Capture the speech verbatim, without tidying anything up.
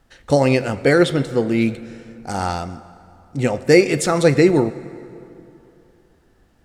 calling it an embarrassment to the league. Um, you know, they it sounds like they were